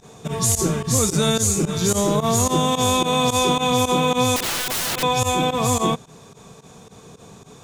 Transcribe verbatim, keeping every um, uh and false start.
زنجان